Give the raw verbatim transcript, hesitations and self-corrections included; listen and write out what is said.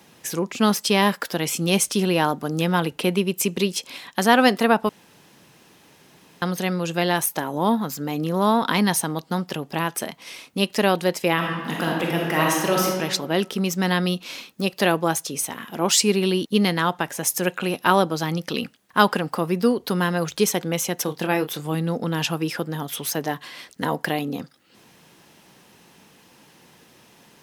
zručnostiach, ktoré si nestihli alebo nemali kedy vycibriť. A zároveň treba povedať, samozrejme už veľa stalo, zmenilo aj na samotnom trhu práce. Niektoré odvetvia, ako napríklad gastro, si prešlo veľkými zmenami, niektoré oblasti sa rozšírili, iné naopak sa stvrkli alebo zanikli. A okrem covidu tu máme už desať mesiacov trvajúcu vojnu u nášho východného suseda na Ukrajine.